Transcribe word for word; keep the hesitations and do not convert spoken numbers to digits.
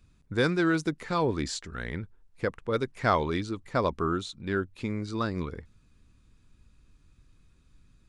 Then there is the Cowley strain, kept by the Cowleys of Callipers near King's Langley.